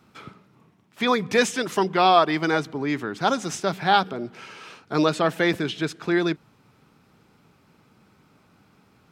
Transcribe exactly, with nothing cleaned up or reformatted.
Feeling distant from God even as believers. How does this stuff happen unless our faith is just clearly